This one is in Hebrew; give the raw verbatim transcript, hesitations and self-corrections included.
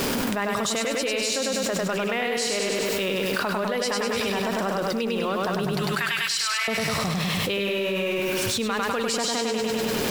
ואני חושבת שיש עוד את הדברים האלה של כבוד לאישה מבחינת הטרדות מיניות, המידוק ככה שהולך, כמעט כל אישה שאני